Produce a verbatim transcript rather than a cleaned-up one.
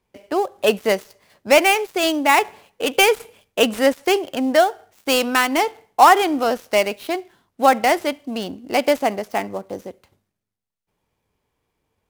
to exist. When I am saying that it is existing in the same manner or inverse direction, what does it mean? Let us understand what is it.